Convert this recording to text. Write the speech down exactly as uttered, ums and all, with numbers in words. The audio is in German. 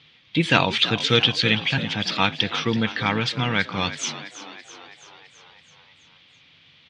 Dieser Auftritt führte zu dem Plattenvertrag der Crew mit Charisma Records.